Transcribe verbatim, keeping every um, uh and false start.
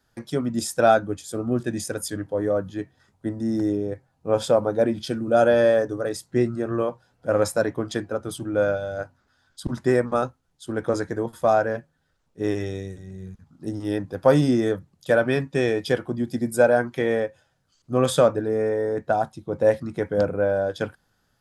Anch'io mi distraggo, ci sono molte distrazioni poi oggi, quindi non lo so, magari il cellulare dovrei spegnerlo per restare concentrato sul, sul tema, sulle cose che devo fare e, e niente. Poi eh, chiaramente cerco di utilizzare anche, non lo so, delle tattiche o tecniche per eh, cercare